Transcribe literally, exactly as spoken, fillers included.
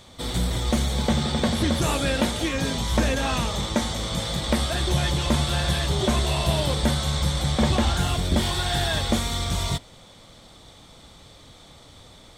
Sin saber quién será el dueño de tu amor para poder